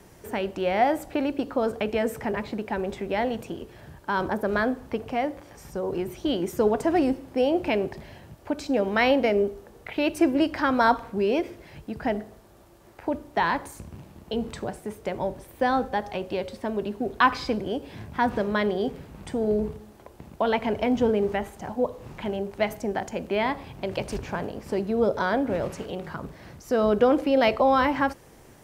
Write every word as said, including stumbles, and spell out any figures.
Ideas, purely because ideas can actually come into reality. Um, as a man thinketh, so is he. So whatever you think and put in your mind and creatively come up with, you can put that into a system or sell that idea to somebody who actually has the money to, or like an angel investor who can invest in that idea and get it running. So you will earn royalty income. So don't feel like, oh, I have